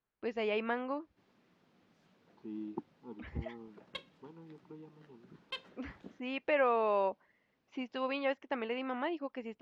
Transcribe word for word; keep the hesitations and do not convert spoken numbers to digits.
Pues ahí hay mango. Sí, ahorita, bueno, yo creo ya mañana. Sí, pero sí estuvo bien. Ya ves que también le di mamá, dijo que sí